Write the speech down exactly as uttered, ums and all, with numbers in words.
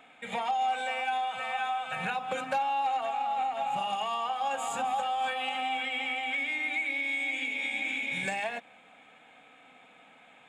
रब दा